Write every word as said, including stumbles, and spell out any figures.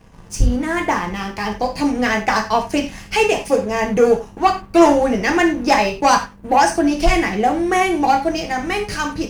ชี้หน้าด่านางการโต๊ะทำงานการออฟฟิศให้เด็กฝึกงานดูว่ากลูเนี่ยนะมันใหญ่กว่าบอสคนนี้แค่ไหนแล้วแม่งบอสคนนี้นะแม่งทำผิด